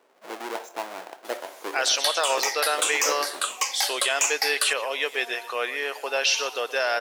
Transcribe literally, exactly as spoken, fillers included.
از شما تقاضا دارم وی را سوگند بده که آیا بدهکاری خودش را داده است